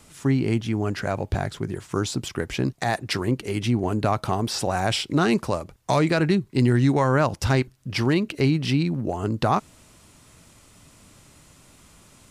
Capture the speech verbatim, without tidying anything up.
free A G one travel packs with your first subscription at drinkag1.com slash nine club. All you got to do in your U R L, type drinkag one dot com.